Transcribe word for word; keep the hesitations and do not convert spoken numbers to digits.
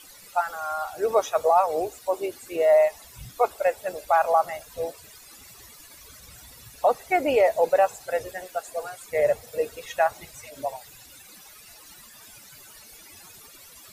pána Ľuboša Blahu z pozície podpredsedu parlamentu. Odkedy je obraz prezidenta Slovenskej republiky štátnym symbolom?